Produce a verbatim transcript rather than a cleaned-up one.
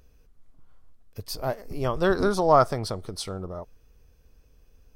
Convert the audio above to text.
it's I, you know there there's a lot of things I'm concerned about.